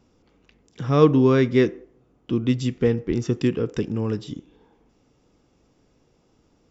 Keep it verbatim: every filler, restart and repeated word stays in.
How Do I get to Digipen Institute of Technology